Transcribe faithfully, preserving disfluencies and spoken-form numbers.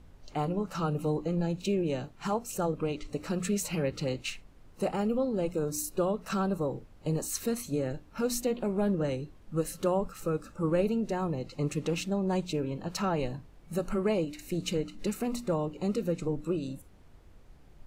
Annual Carnival in Nigeria helps celebrate the country's heritage. The annual Lagos Dog Carnival, in its fifth year, hosted a runway, with dog folk parading down it in traditional Nigerian attire. The parade featured different dog individual breeds,